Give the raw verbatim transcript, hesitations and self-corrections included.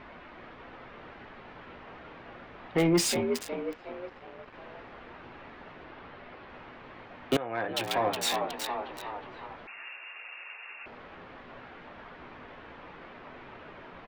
É isso. Não é, de fato.